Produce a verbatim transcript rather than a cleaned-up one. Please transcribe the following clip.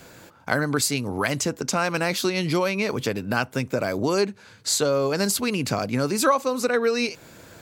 I remember seeing Rent at the time and actually enjoying it, which I did not think that I would. So, and then Sweeney Todd. You know, these are all films that I really